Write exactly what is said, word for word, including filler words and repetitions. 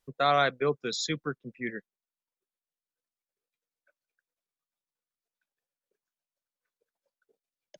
I thought I built a supercomputer.